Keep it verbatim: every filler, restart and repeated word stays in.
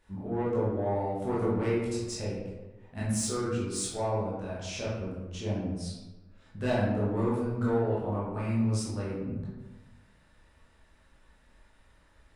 O'er the wall for the wake to take, and surges swallowed that shepherd of gems. Then the woven gold on a wain was laden,